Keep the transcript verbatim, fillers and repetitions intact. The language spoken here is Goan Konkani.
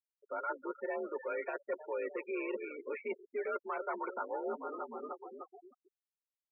कारण दुसऱ्यांक दुखयतात ते पळयतकीर अशी चिडक मारता म्हूण सांगूं